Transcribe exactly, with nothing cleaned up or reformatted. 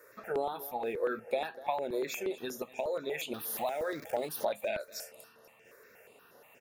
Macrophyly, or bat pollination, is the pollination of flowering plants by bats.